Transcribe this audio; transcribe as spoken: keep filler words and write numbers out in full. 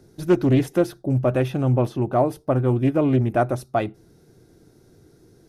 Milers de turistes competeixen amb els locals per gaudir del limitat espai.